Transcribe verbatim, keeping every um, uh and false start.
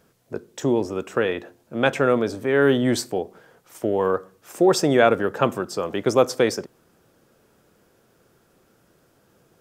the tools of the trade. A metronome is very useful for forcing you out of your comfort zone, because let's face it,